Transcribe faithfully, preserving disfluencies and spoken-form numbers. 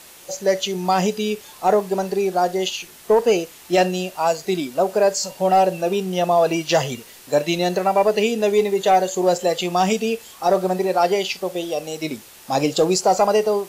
असल्याची माहिती आरोग्यमंत्री राजेश टोपे यांनी आज दिली। लवकरच होणार नवीन नियमावली जाहीर। गर्दी नियंत्रणाबाबतही नवीन विचार सुरू असल्याची माहिती आरोग्यमंत्री राजेश टोपे यांनी दिली। मागील चोवीस तासामध्ये तो